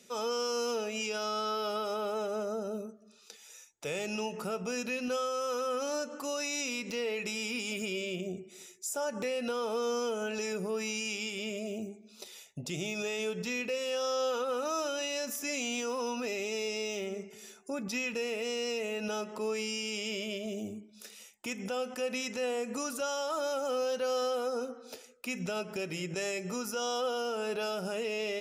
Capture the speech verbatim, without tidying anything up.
आया तैनू खबर ना कोई जेड़ी साडे नाल होई जिवें उजड़िया असीं उवें उजड़े ना कोई किद्दां करी दे गुजारा किद्दां करी दे गुजारा है